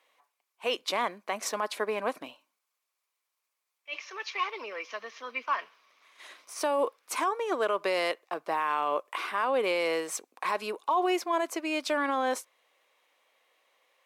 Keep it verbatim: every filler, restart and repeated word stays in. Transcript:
Hey, Jen, thanks so much for being with me. Thanks so much for having me, Lisa. This will be fun. So tell me a little bit about how it is. Have you always wanted to be a journalist?